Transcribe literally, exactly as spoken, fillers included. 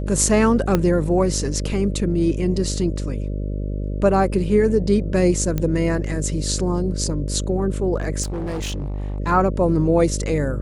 The sound of their voices came to me indistinctly, but I could hear the deep bass of the man as he slung some scornful exclamation out upon the moist air.